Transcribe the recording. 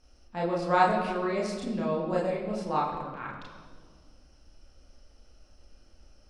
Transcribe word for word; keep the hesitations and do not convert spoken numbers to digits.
I was rather curious to know whether it was locked or not.